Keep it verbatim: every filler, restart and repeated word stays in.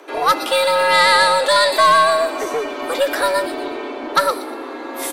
Walking around alone. What do you call them? Oh,